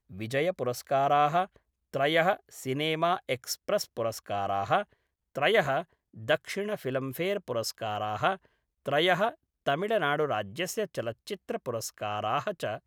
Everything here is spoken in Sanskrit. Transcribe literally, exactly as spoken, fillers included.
विजयपुरस्काराः, त्रयः सिनेमा एक्स्प्रेस् पुरस्काराः, त्रयः दक्षिणफिल्म्फेर् पुरस्काराः, त्रयः तमिळनाडुराज्यस्य चलच्चित्रपुरस्काराः च।